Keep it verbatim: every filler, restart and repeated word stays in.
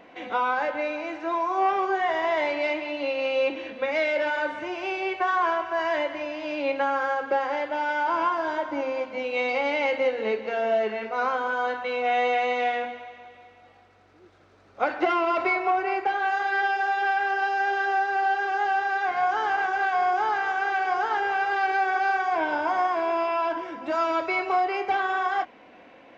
आरज़ू है यही मेरा सीना मदीना बना दीजिए, दिल करमान है। और जो भी मुर्दा जो भी मुर्दा